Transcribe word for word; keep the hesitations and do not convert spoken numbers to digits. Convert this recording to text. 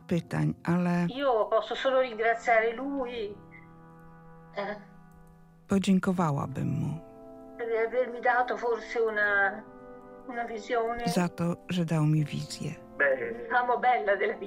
pytań, ale... Io posso solo ringraziare lui. Podziękowałabym mu. Per avermi dato forse una, una visione. Za to, że dał mi wizję. Amo bella della vita.